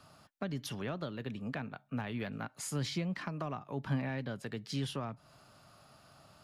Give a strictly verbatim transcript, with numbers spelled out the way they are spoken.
那你主要的那个灵感的来源呢，是先看到了 OpenAI 的这个技术啊，